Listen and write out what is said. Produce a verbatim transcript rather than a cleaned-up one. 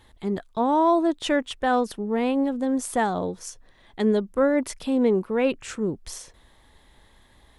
and all the church bells rang of themselves, and the birds came in great troops.